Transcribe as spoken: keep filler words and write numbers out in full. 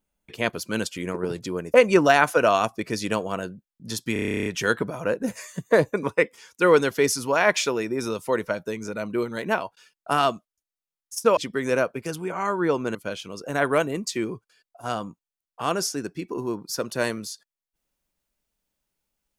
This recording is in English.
campus ministry, you don't really do anything. And you laugh it off because you don't want to just be a jerk about it and like throw in their faces, well, actually, these are the forty-five things that I'm doing right now. Um, so you bring that up because we are real men professionals. And I run into, um, honestly, the people who sometimes